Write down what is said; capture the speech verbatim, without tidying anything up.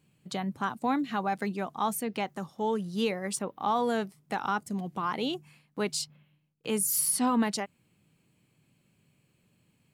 Gen platform. However, you'll also get the whole year, so all of the optimal body, which is so much